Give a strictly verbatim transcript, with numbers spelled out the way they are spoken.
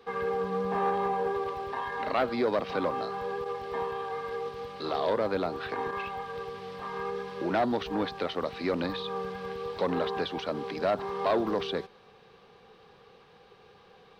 Radio Barcelona. La hora del Ángelus. Unamos nuestras oraciones con las de su santidad Paulo sexto.